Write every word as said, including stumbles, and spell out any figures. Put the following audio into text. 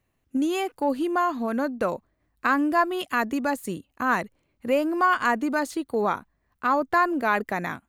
ᱱᱤᱭᱟᱹ ᱠᱳᱦᱤᱢᱟ ᱦᱚᱱᱚᱛ ᱫᱚ ᱟᱝᱜᱟᱢᱤ ᱟᱹᱫᱤᱵᱟᱹᱥᱤ ᱟᱨ ᱨᱮᱝᱢᱟ ᱟᱹᱫᱤᱵᱟᱹᱥᱤ ᱠᱚᱣᱟᱜ ᱟᱣᱛᱟᱱ ᱜᱟᱲ ᱠᱟᱱᱟ ᱾